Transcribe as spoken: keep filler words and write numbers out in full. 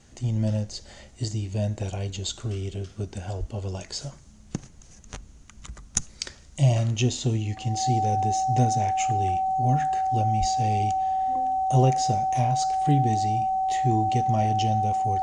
fifteen minutes is the event that I just created with the help of Alexa. And just so you can see that this does actually work, let me say, Alexa, ask FreeBusy to get my agenda for